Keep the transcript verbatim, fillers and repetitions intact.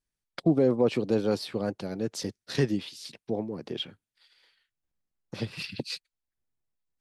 Trouver une voiture déjà sur Internet, c'est très difficile pour moi déjà.